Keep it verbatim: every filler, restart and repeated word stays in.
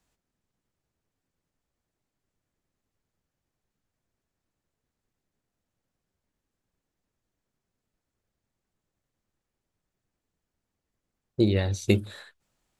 Iya sih.